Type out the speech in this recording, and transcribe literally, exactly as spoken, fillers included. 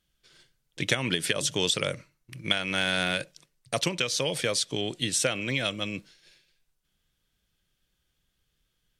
det kan bli fiasko och sådär. Men eh, jag tror inte jag sa fiasko i sändningen, men